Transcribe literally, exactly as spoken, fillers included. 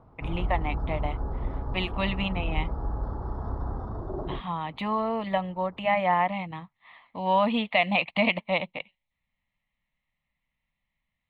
Hardly connected है, बिल्कुल भी नहीं है। हाँ, जो लंगोटिया यार है ना, वो ही कनेक्टेड है।